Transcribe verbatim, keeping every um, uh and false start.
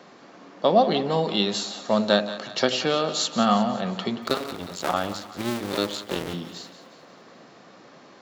But what we know is, from that Patricia smile and twinkle in his eyes, he loves babies.